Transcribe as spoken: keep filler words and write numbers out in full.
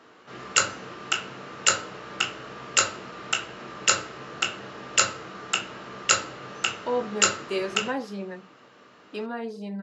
Oh, meu Deus, imagina, imagina.